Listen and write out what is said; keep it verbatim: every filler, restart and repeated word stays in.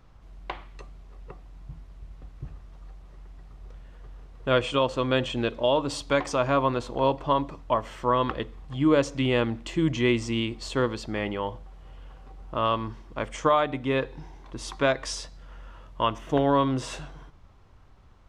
Now I should also mention that all the specs I have on this oil pump are from a U S D M two J Z service manual. Um, I've tried to get the specs on forums